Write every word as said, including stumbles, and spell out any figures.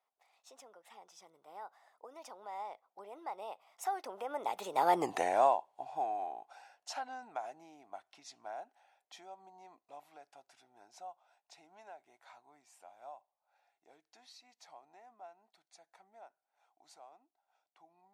신청곡 사연 주셨는데요. 오늘 정말 오랜만에 서울 동대문 나들이 나왔는데요. 어허, 차는 많이 막히지만 주현미님 러브레터 들으면서 재미나게 가고 있어요. 열두 시 전에만 도착하면 우선 동